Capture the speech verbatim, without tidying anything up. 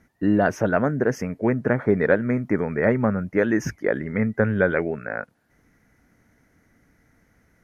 La salamandra se encuentra generalmente donde hay manantiales que alimentan la laguna.